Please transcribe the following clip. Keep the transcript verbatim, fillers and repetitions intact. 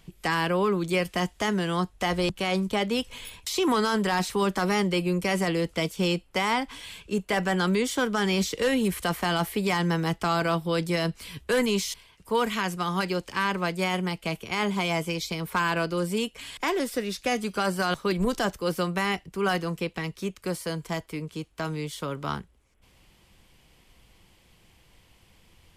táról, úgy értettem, ön ott tevékenykedik. Simon András volt a vendégünk ezelőtt egy héttel itt ebben a műsorban, és ő hívta fel a figyelmemet arra, hogy ön is kórházban hagyott árva gyermekek elhelyezésén fáradozik. Először is kezdjük azzal, hogy mutatkozzon be, tulajdonképpen kit köszönhetünk itt a műsorban.